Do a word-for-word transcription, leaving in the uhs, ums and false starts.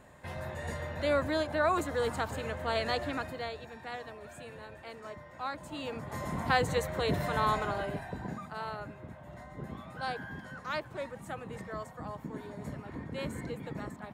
They were really, they're always a really tough team to play, and they came out today even better than we've seen them. And like our team has just played phenomenally. Um, like I've played with some of these girls for all four years, and like this is the best I've